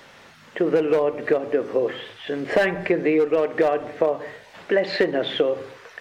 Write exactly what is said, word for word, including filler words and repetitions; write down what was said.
to the Lord God of hosts, and thanking thee, O Lord God, for blessing us so,